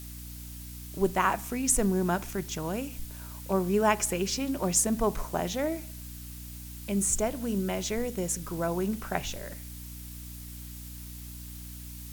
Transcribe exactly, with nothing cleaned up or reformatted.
Would that free some room up for joy or relaxation or simple pleasure? Instead, we measure this growing pressure.